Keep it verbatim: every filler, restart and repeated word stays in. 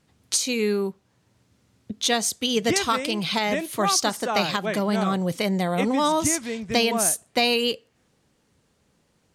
to just be the giving, talking head for prophesy. Stuff that they have Wait, going no. on within their own if walls. Giving, they ins- they